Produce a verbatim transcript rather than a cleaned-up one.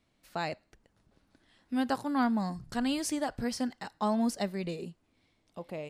fight. Menurut aku normal, karena you see that person almost every day. Oke. Okay.